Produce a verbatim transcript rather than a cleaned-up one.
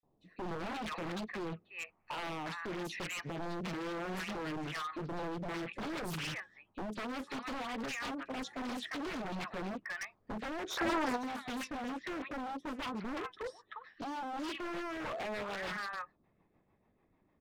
filhões, né, que as políticas da minha irmã e do meu irmão treze, então eu fui criada assim, praticamente econômica, né? Então eu tinha uma frente muito com muitos adultos e muito... É,